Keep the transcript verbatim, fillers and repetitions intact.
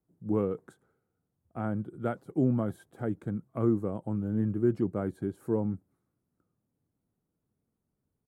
works, and that's almost taken over on an individual basis from